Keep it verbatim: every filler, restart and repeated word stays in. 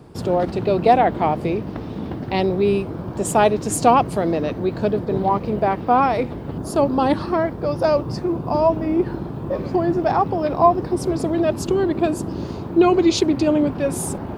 store to go get our coffee, and we decided to stop for a minute. We could have been walking back by. So my heart goes out to all the employees of Apple and all the customers that were in that store, because nobody should be dealing with this